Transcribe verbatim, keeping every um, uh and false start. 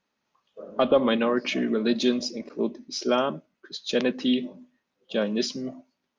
Other minority religions include Islam, Christianity, Jainism.